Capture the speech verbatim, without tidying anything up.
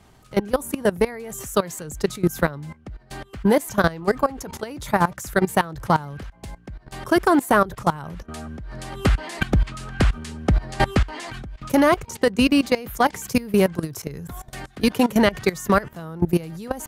and you'll see the various sources to choose from. This time, we're going to play tracks from SoundCloud. Click on SoundCloud. Connect the D D J Flex two via Bluetooth. You can connect your smartphone via U S